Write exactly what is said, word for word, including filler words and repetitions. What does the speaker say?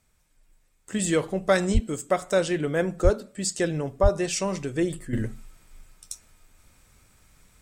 Plusieurs compagnies peuvent partager le même code puisqu'elles n'ont pas d'échange de véhicules.